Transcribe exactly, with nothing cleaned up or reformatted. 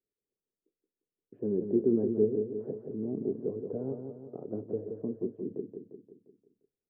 Je me dédommageais facilement de ce retard par d'intéressantes études.